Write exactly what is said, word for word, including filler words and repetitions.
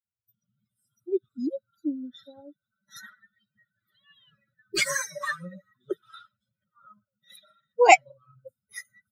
Який мішай? Ой.